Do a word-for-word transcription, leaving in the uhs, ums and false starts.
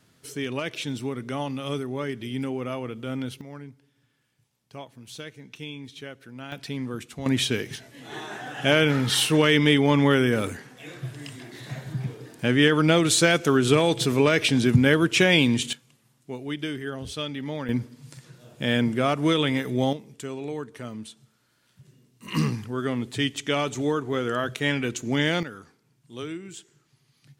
If the elections would have gone the other way, do you know what I would have done this morning? Taught from Second Kings chapter nineteen, verse twenty-six. That didn't sway me one way or the other. Have you ever noticed that? The results of elections have never changed what we do here on Sunday morning. And God willing, it won't until the Lord comes. We're going to teach God's Word whether our candidates win or lose.